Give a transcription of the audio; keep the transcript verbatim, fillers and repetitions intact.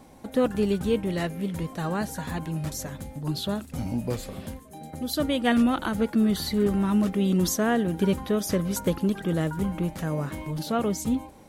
Auteur délégué de la ville de Tawa, Sahabi Moussa. Bonsoir. Bonsoir. Nous sommes également avec M. Mahamadou Inoussa, le directeur service technique de la ville de Tawa. Bonsoir aussi.